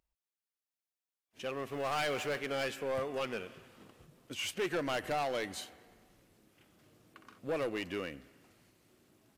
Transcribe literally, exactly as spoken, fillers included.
The gentleman from Ohio is recognized for one minute. Mister Speaker, my colleagues, what are we doing?